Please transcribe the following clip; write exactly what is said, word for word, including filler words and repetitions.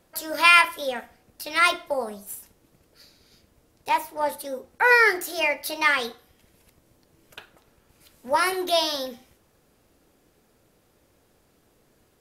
What you have here tonight, boys. That's what you earned here tonight. One game.